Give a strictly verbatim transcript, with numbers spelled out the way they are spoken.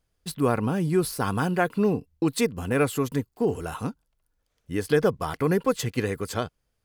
प्रवेशद्वारमा यो सामान राख्नु उचित भनेर सोच्ने को होला हँ? यसले त बाटो नै पो छेकिरहेको छ।